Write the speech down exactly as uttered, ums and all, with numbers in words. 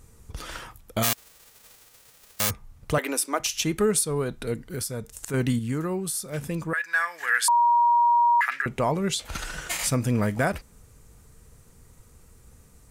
Uh, uh, plugin is much cheaper, so it uh, is at thirty euros, I think, right now, whereas one hundred dollars, something like that.